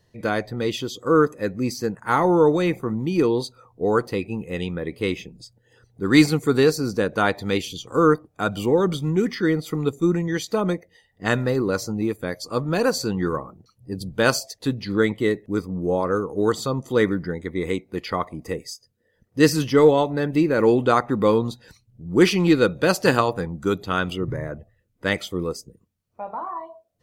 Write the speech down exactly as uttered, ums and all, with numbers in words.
diatomaceous earth at least an hour away from meals or taking any medications. The reason for this is that diatomaceous earth absorbs nutrients from the food in your stomach and may lessen the effects of medicine you're on. It's best to drink it with water or some flavored drink if you hate the chalky taste. This is Joe Alton, M D, that old Doctor Bones, wishing you the best of health and good times or bad. Thanks for listening. Bye-bye.